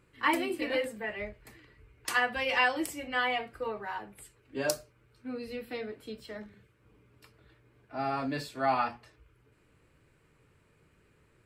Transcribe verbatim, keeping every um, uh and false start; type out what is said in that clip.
I think it is better. Uh, but at least you and I have cool rods. Yep. Who was your favorite teacher? Uh, Miss Roth.